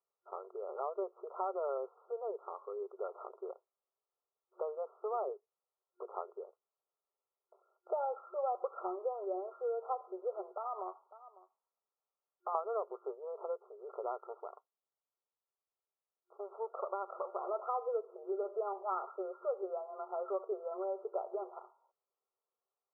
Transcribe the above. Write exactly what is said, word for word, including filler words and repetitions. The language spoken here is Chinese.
常见，然后在其他的室内场合也比较常见，但是在室外不常见。在室外不常见，原因是它体积很大吗？大吗？啊，那倒不是，因为它的体积可大可小。体积可大可小，那它这个体积的变化是设计原因呢，还是说可以人为去改变它？